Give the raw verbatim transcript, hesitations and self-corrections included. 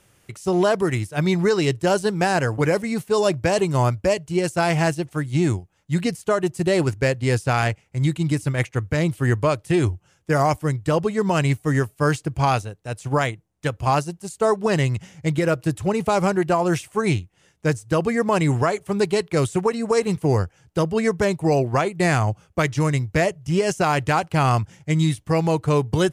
Celebrities. I mean, really, it doesn't matter. Whatever you feel like betting on, BetDSI has it for you. You get started today with BetDSI, and you can get some extra bang for your buck, too. They're offering double your money for your first deposit. That's right. Deposit to start winning and get up to twenty-five hundred dollars free. That's double your money right from the get-go. So what are you waiting for? Double your bankroll right now by joining Bet D S I dot com and use promo code